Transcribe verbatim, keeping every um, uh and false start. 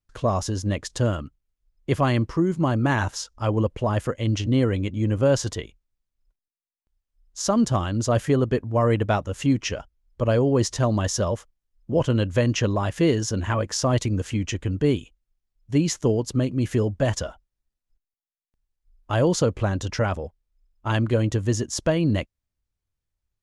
classes next term. If I improve my maths, I will apply for engineering at university. Sometimes I feel a bit worried about the future, but I always tell myself what an adventure life is and how exciting the future can be. These thoughts make me feel better. I also plan to travel. I am going to visit Spain next